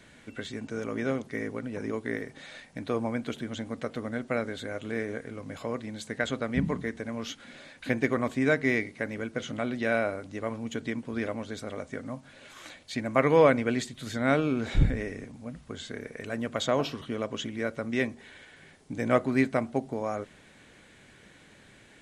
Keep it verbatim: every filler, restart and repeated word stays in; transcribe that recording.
El presidente del Oviedo, que bueno, ya digo que en todo momento estuvimos en contacto con él para desearle lo mejor, y en este caso también porque tenemos gente conocida que, que a nivel personal ya llevamos mucho tiempo, digamos, de esta relación, ¿no? Sin embargo, a nivel institucional, eh, bueno, pues eh, el año pasado surgió la posibilidad también de no acudir tampoco al